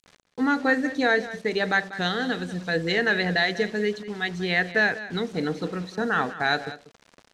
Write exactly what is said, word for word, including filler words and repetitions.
Uma coisa que eu acho que seria bacana você fazer, na verdade, é fazer tipo uma dieta, não sei, não sou profissional, tá?